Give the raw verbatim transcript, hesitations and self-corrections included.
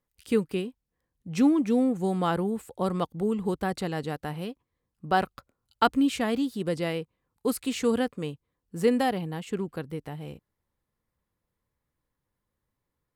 کیونکہ جوں جوں وہ معروف اور مقبول ہوتا چلا جاتا ہے برق اپنی شاعری کی بجائے اس کی شہرت میں زندہ رہنا شروع کر دیتا ہے ۔